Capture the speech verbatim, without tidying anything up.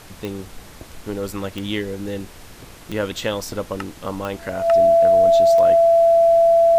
thing, who knows, in like a year, and then you have a channel set up on, on Minecraft, and everyone's just like